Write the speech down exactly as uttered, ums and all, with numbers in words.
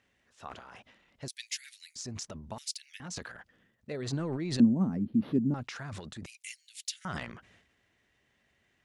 thought I, has been traveling since the Boston Massacre. There is no reason why he should not travel to the end of time.